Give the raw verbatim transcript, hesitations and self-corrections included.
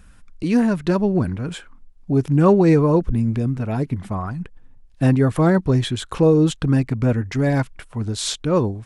You have double windows, with no way of opening them that I can find, and your fireplace is closed to make a better draft for the stove.